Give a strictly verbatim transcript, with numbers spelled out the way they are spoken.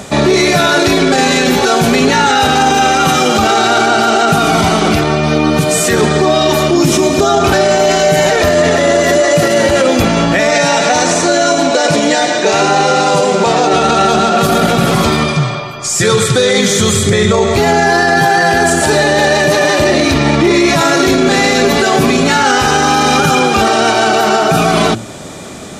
E alimentam minha alma, seu corpo junto ao meu é a razão da minha calma. Seus beijos me enlouquecem e alimentam minha alma.